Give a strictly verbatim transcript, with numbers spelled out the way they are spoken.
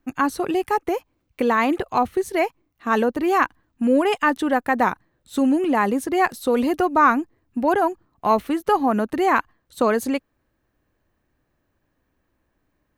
ᱵᱟᱝ ᱟᱸᱥᱚᱜ ᱞᱮᱠᱟᱛᱮ client office ᱨᱮ ᱦᱟᱞᱚᱛ ᱨᱮᱭᱟᱜ ᱢᱳᱲᱮ ᱟᱹᱪᱩᱨ ᱟᱠᱟᱫᱟ ᱾ᱥᱩᱢᱩᱝ ᱞᱟᱹᱞᱤᱥ ᱨᱮᱭᱟᱜ ᱥᱚᱞᱦᱮ ᱫᱚ ᱵᱟᱝ ᱵᱚᱨᱚᱝ ᱚᱯᱷᱤᱥ ᱫᱚ ᱦᱚᱱᱚᱛ ᱨᱮᱭᱟᱜ ᱥᱚᱨᱮᱥ ᱞᱮᱠᱟ